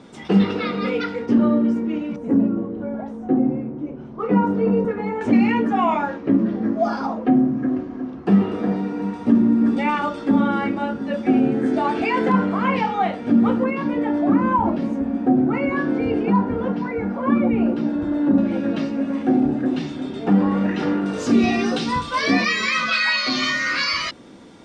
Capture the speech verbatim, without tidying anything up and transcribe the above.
Make your toes be super sticky. Look how sticky Savannah's hands are. Whoa. Now climb up the beanstalk. Hands up high, Evelyn. Look way up in the clouds. Way up, Gigi. You have to look where you're climbing. One, two,